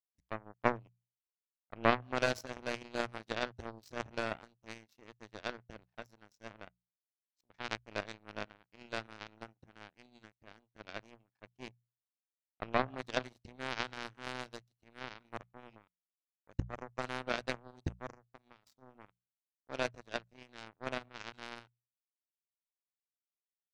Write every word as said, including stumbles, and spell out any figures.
اللهم لا سهل إلا ما جعلته سهلا، أنت إن شئت جعلت الحزن سهلا. سبحانك لا علم لنا إلا ما علمتنا إنك أنت العليم الحكيم. اللهم اجعل اجتماعنا هذا اجتماعا مرحوما، وتفرقنا بعده تفرقا معصوما، ولا تجعل فينا ولا معنا